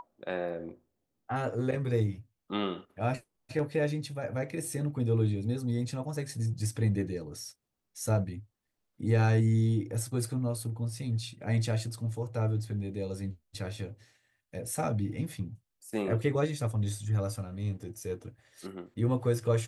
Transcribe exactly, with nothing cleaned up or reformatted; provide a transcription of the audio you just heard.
É, Ah, lembrei. hum, Eu acho que é o que a gente vai, vai crescendo com ideologias mesmo e a gente não consegue se des- desprender delas, sabe? E aí, essas coisas que no nosso subconsciente, a gente acha desconfortável desprender delas, a gente acha, é, sabe? Enfim. É sim. porque igual a gente tá falando disso de relacionamento, etcétera. Uhum, E uma coisa que eu acho